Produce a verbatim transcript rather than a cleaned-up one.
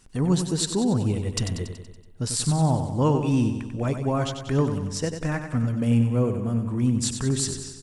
There was the school he had attended, a small, low-eaved, whitewashed building set back from the main road among green spruces.